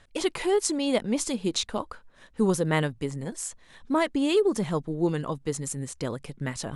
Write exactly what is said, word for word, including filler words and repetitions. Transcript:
It occurred to me that Mister Hitchcock, who was a man of business, might be able to help a woman of business in this delicate matter.